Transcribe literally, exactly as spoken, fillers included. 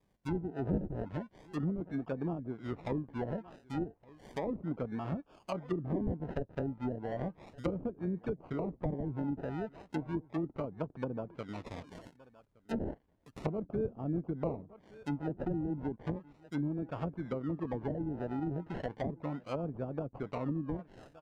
ये जो ओवर साहब है उन्होंने एक मुकदमा जो फाइल किया है वो फॉल्स मुकदमा है और दुर्भावना के साथ फाइल किया गया है। दरअसल इनके खिलाफ कार्रवाई होनी चाहिए क्योंकि कोर्ट का वक्त बर्बाद करना चाहते हैं। खबर पे आने के बाद इंटेलेक्चुअल लोग जो थे उन्होंने कहा कि डरने के बजाय ये जरूरी है कि सरकार को हम और ज्यादा चेतावनी दें